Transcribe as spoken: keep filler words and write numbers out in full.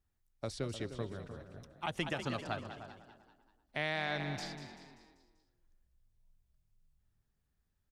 associate program director. I think that's enough time. And